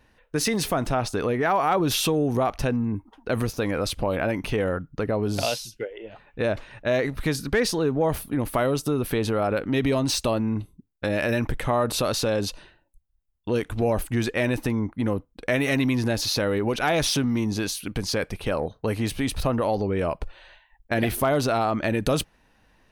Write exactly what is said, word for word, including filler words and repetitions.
The scene's fantastic. Like I, I was so wrapped in everything at this point. I didn't care. Like I was. Oh, this is great. Yeah. Yeah. Uh, because basically, Worf, you know, fires the, the phaser at it, maybe on stun, uh, and then Picard sort of says, "Look, Worf, use anything, you know, any any means necessary," which I assume means it's been set to kill. Like he's he's turned it all the way up, and yeah. he fires it at him, and it does